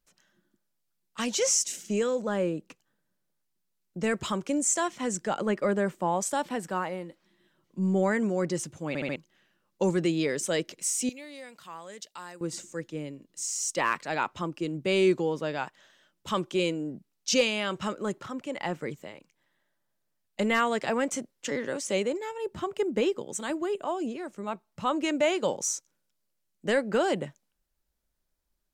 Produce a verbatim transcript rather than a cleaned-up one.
I just feel like their pumpkin stuff has got like, or their fall stuff has gotten more and more disappointing over the years. Like senior year in college, I was freaking stacked. I got pumpkin bagels. I got pumpkin jam, pump, like pumpkin everything. And now like I went to Trader Joe's today. They didn't have any pumpkin bagels. And I wait all year for my pumpkin bagels. They're good.